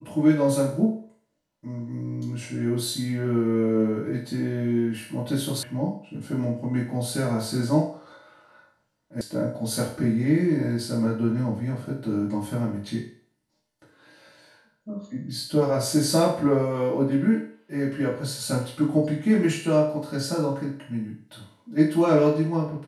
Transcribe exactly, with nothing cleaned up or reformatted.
trouvé dans un groupe. J'ai aussi euh, été, je suis monté sur scène. J'ai fait mon premier concert à seize ans. C'était un concert payé et ça m'a donné envie en fait d'en faire un métier. Une histoire assez simple euh, au début et puis après c'est un petit peu compliqué, mais je te raconterai ça dans quelques minutes. Et toi alors, dis-moi un peu plus.